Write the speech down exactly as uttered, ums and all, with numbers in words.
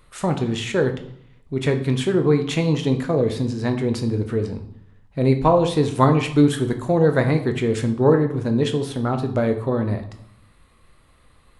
front of his shirt, which had considerably changed in color since his entrance into the prison, and he polished his varnished boots with a corner of a handkerchief embroidered with initials surmounted by a coronet.